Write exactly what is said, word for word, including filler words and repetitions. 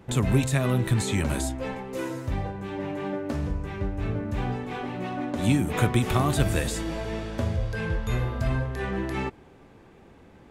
to retail and consumers. You could be part of this.